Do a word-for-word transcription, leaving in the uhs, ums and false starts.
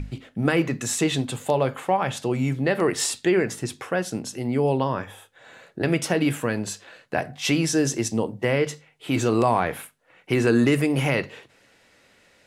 made a decision to follow Christ, or you've never experienced his presence in your life, let me tell you, friends, that Jesus is not dead, he's alive. He's a living head.